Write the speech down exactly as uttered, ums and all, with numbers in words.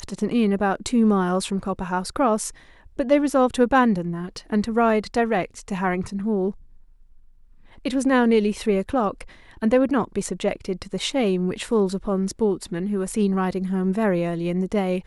at an inn about two miles from Copperhouse Cross, but they resolved to abandon that and to ride direct to Harrington Hall. It was now nearly three o'clock, and they would not be subjected to the shame which falls upon sportsmen who are seen riding home very early in the day,